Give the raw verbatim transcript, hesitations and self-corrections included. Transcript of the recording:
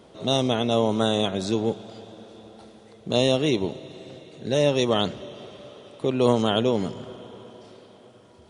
ما معنى وما يعزب؟ ما يغيب، لا يغيب عنه، كله معلوم.